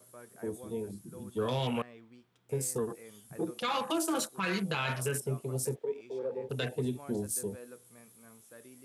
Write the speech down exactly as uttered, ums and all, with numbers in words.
Pag I want to Enfim, slow down idioma, my weekend pessoa. and I O don't que quais want são as to qualidades, overwhelm assim, the que você procura dentro occupations. daquele It's more sa curso? development ng sarili